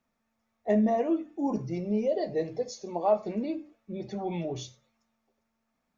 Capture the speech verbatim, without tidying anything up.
Amaruy ur d-inni ara d anta-tt temɣart-nni mm twemmust.